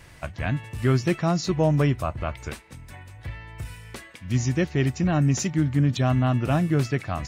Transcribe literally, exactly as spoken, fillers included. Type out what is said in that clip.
Gözde Kansu bombayı patlattı. Dizide Ferit'in annesi Gülgün'ü canlandıran Gözde Kansu,